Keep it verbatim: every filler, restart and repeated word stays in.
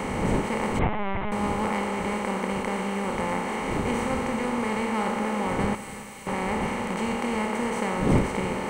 सबसे अच्छा वो एनवीडिया कंपनी का ही होता है। इस वक्त जो मेरे हाथ में मॉडल है G T x seven sixty,